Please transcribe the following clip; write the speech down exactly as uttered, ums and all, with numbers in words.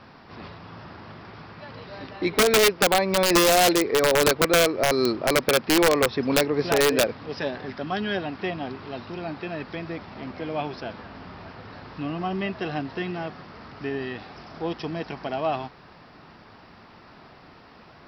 ¿Y cuál es el tamaño ideal eh, o de acuerdo al, al, al operativo o los simulacros que claro, se deben dar? O sea, el tamaño de la antena, la altura de la antena depende en qué lo vas a usar. Normalmente las antenas de ocho metros para abajo